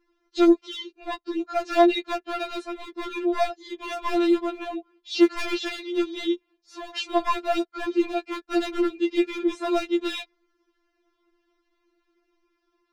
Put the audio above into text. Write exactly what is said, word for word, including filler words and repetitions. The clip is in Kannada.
ಚೌಕಿ ಮತ್ತು ಖಜಾನೆ ಕಟ್ಟಡದ ಸಮೀಪವಿರುವ ಈ ದೇವಾಲಯವನ್ನು ಶಿಖರ ಶೈಲಿಯಲ್ಲಿ ಸೂಕ್ಷ್ಮವಾದ ಕಲ್ಲಿನ ಕೆತ್ತನೆಗಳೊಂದಿಗೆ ನಿರ್ಮಿಸಲಾಗಿದೆ.